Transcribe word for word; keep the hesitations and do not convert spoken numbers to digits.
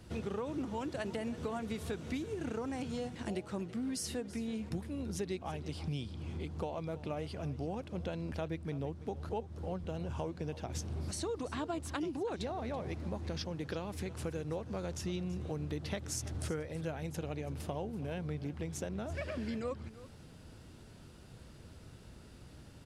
Een grote hond en dan gaan we voorbij, runnen hier, an de Kombüs voorbij. Boeken zit ik eigentlich nie. Ich gehe immer gleich an Bord und dann klappe ich mein Notebook ab und dann hau ich in die Tasse. Ach so, du arbeitest an Bord? Ja, ja, ich mache da schon die Grafik für das Nordmagazin und den Text für N D R eins Radio M V, ne, mein Lieblingssender. Wie noch?